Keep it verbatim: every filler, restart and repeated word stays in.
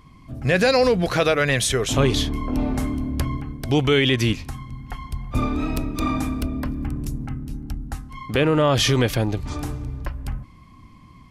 Neden onu bu kadar önemsiyorsun? Hayır. Bu böyle değil. Ben ona aşığım efendim.